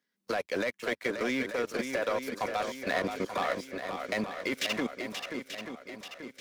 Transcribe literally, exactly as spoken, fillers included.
like electric vehicles instead of combustion engine cars. And if you